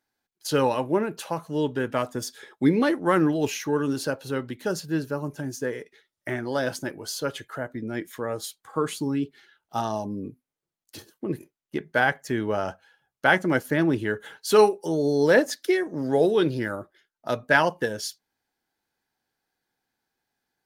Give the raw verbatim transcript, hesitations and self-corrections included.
So I want to talk a little bit about this. We might run a little short on this episode because it is Valentine's Day, and last night was such a crappy night for us personally. Um, I want to get back to uh, back to my family here. So let's get rolling here about this.